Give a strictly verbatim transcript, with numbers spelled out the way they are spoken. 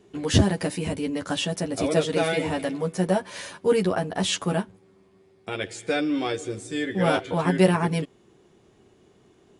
المشاركة في هذه النقاشات التي تجري في هذا المنتدى. أريد أن أشكر وأعبر عن